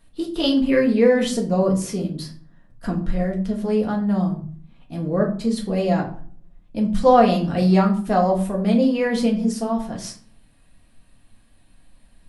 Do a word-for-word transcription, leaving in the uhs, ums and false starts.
He came here years ago, it seems, comparatively unknown, and worked his way up, employing a young fellow for many years in his office.